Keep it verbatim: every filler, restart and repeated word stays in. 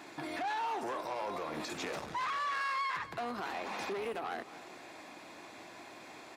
Help! We're all going to jail. Oh, hi. Rated R.